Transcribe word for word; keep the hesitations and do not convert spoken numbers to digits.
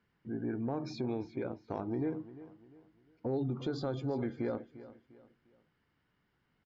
Ve bir maksimum fiyat tahmini oldukça saçma bir fiyat.